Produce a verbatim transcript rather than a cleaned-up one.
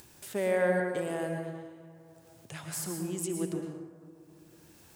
fair, and that was so easy with the